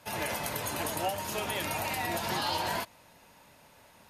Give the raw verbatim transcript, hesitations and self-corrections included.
Just waltzing in.